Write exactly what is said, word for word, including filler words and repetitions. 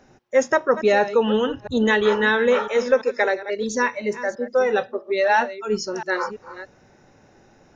Esta propiedad común, inalienable, es lo que caracteriza el estatuto de la propiedad horizontal.